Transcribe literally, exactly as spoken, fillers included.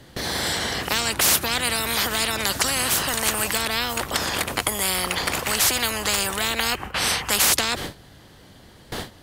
Alex spotted them right on the cliff, and then we got out, and then we seen them, they ran up, they stopped,